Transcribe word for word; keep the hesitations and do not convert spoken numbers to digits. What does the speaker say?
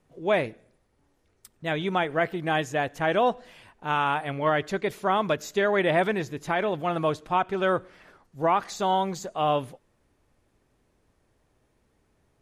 way. Now, you might recognize that title uh, and where I took it from, but Stairway to Heaven is the title of one of the most popular rock songs of